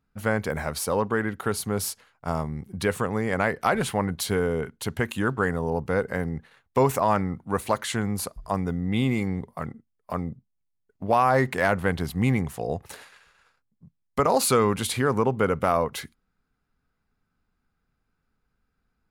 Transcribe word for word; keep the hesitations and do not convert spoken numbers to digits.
Advent and have celebrated Christmas um, differently. And I, I just wanted to to pick your brain a little bit, and both on reflections on the meaning, on on why Advent is meaningful, but also just hear a little bit about